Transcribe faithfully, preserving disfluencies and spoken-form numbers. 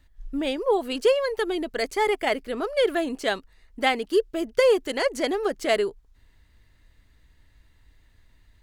మేం ఓ విజయవంతమైన ప్రచార కార్యక్రమం నిర్వహించాం, దానికి పెద్ద ఎత్తున జనం వచ్చారు.